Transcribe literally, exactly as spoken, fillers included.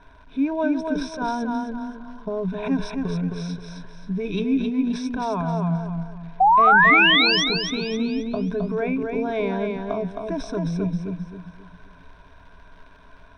He was the son of Hesperus, the evening star, and he was the king of the great land of Thessaly.